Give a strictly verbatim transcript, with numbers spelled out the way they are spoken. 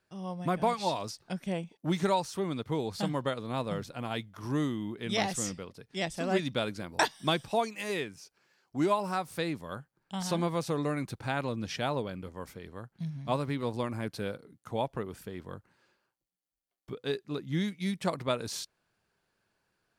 Oh my, my gosh. point was, okay, we could all swim in the pool. Some were better than others, and I grew in yes. my swimming ability. Yes, it's I a like... really bad example. My point is, we all have favor. Uh-huh. Some of us are learning to paddle in the shallow end of our favor. Mm-hmm. Other people have learned how to cooperate with favor. But it, you, you talked about it as